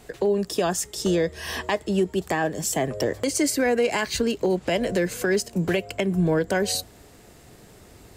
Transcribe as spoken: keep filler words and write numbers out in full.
own kiosk here at U P Town Center. This is where they actually opened their first brick and mortar store.